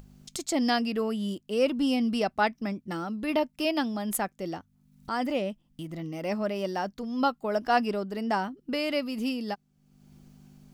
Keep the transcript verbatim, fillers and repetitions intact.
ಇಷ್ಟ್ ಚೆನ್ನಾಗಿರೋ ಈ ಏರ್.ಬಿ.ಎನ್.ಬಿ. ಅಪಾರ್ಟ್‌ಮೆಂಟ್‌ನ ಬಿಡಕ್ಕೇ ನಂಗ್ ಮನ್ಸಾಗ್ತಿಲ್ಲ, ಆದ್ರೆ ಇದ್ರ ನೆರೆಹೊರೆಯೆಲ್ಲ ತುಂಬಾ ಕೊಳಕಾಗಿರೋದ್ರಿಂದ ಬೇರೆ ವಿಧಿ ಇಲ್ಲ.